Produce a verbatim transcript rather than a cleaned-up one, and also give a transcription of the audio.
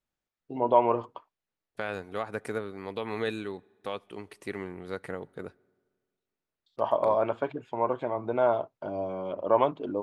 الموضوع مرهق. فعلا لوحدك كده الموضوع ممل، وبتقعد تقوم كتير من المذاكرة وكده. صراحة اه، انا فاكر في مرة كان عندنا آه رمد اللي